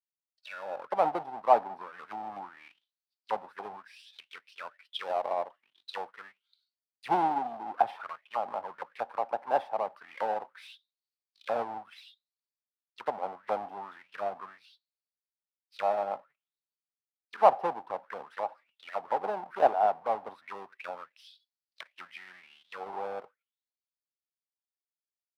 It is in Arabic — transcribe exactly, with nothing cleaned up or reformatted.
طبعًا Dungeons& Dragons يعني هو Lord of the Rings Age of Tolkien هو اللي أشهرت لا ما هو قبل شكرت لكن أشهرت الأوركس الألفز وطبعًا الدنجنز والدراجونز ف يعتبر تيبل توب جيم صح تلعبها وبعدين في ألعاب Baldur's Gate كانت تجي جوّر